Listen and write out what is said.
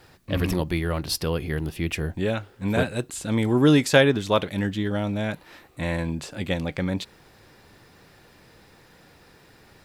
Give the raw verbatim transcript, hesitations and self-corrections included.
everything mm-hmm. will be your own distillate here in the future. Yeah. And that, that's, I mean, we're really excited. There's a lot of energy around that. And again, like I mentioned,